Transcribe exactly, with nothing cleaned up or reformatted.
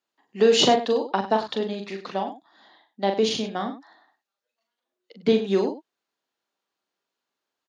Le château appartenait du clan Nabeshima Daimyō.